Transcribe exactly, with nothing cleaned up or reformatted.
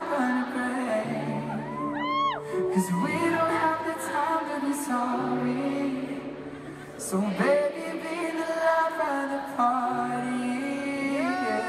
gonna pray, 'cause we don't have the time to be sorry. So baby, be the life of the party.